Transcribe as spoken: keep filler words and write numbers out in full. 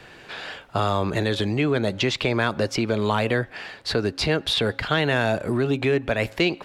Um, and there's a new one that just came out that's even lighter. So the temps are kind of really good, but I think